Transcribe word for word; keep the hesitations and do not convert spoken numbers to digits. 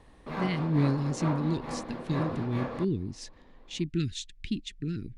Then, realizing the looks that followed the word boys, she blushed peach blue.